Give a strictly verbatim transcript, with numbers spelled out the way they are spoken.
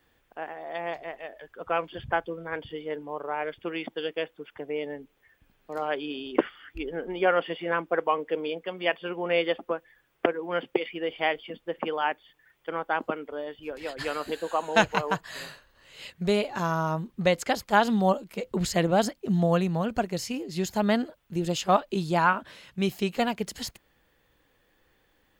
eh, eh, com s'està tornant la gent molt rara, els turistes aquests que venen, però i, i, jo no sé si anant per bon camí, han canviat les gonelles per, per una espècie de xarxes de filats que no tapen res, jo, jo, jo no sé tu com ho veu. Bé, uh, veig que estàs molt, que observes molt i molt, perquè sí, justament dius això i ja m'hi fiquen aquests vestits.